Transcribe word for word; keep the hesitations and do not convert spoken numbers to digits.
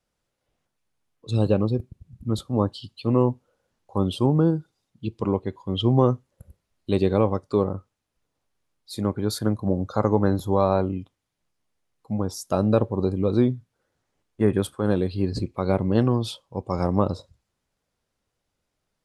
O sea, ya no sé, no es como aquí que uno consume y por lo que consuma le llega la factura, sino que ellos tienen como un cargo mensual como estándar, por decirlo así, y ellos pueden elegir si pagar menos o pagar más.